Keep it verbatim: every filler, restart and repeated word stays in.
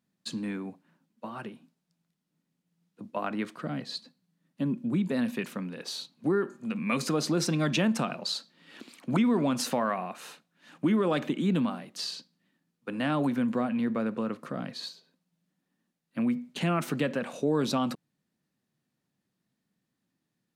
this new body, the body of Christ. And we benefit from this. We're most of us listening are Gentiles. We were once far off. We were like the Edomites, but now we've been brought near by the blood of Christ. And we cannot forget that horizontal